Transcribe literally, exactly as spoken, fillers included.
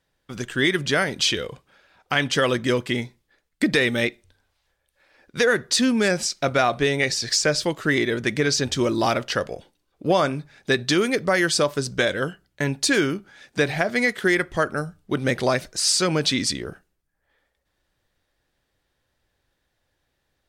of the Creative Giant Show. I'm Charlie Gilkey. Good day, mate. There are two myths about being a successful creative that get us into a lot of trouble. One, that doing it by yourself is better, and two, that having a creative partner would make life so much easier.